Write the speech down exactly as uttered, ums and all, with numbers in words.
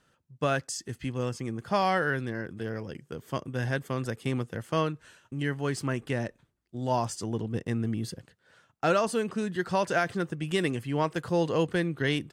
But if people are listening in the car or in their, their like the phone, the headphones that came with their phone, your voice might get lost a little bit in the music. I would also include your call to action at the beginning. If you want the cold open, great.